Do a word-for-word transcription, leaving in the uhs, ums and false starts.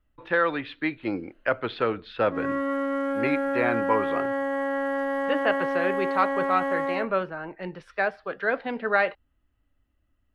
Militarily Speaking, Episode seven, Meet Dan Bozung. This episode, we talk with author Dan Bozung and discuss what drove him to write